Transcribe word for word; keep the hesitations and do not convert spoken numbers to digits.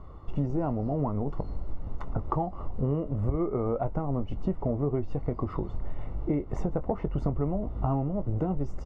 utiliser à un moment ou un autre quand on veut euh, atteindre un objectif, quand on veut réussir quelque chose. Et cette approche est tout simplement à un moment d'investir